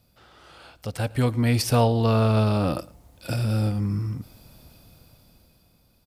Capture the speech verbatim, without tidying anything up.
Dat heb je ook meestal... Uh, um,